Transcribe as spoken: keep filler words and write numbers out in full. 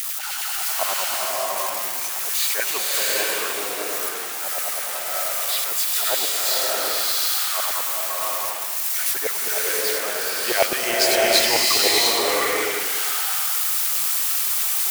Um, scheduled spent some time with um, I forget what that is, but yeah, the East, East Home Court.